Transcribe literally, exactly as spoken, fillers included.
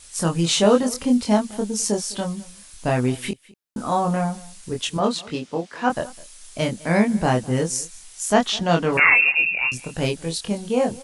So he showed his contempt for the system by refusing honor, which most people covet, and earned by this such notoriety as the papers can give.